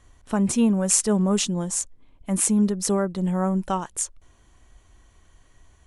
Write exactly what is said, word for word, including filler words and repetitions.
Fantine was still motionless, and seemed absorbed in her own thoughts.